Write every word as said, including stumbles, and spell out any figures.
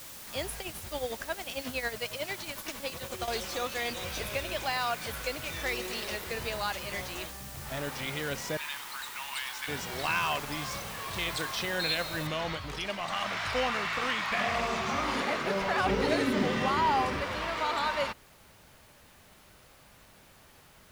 In-state school coming in here, the energy is contagious with all these children. It's going to get loud, it's going to get crazy, and it's going to be a lot of energy. Energy here is set. Is loud. These kids are cheering at every moment. Medina Muhammad, corner three, bang! And the crowd goes wild. Medina Muhammad